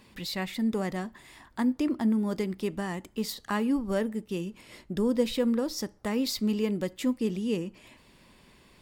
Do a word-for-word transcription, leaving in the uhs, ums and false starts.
प्रशासन द्वारा अंतिम अनुमोदन के बाद इस आयु वर्ग के दो दशमलव सत्ताईस मिलियन बच्चों के लिए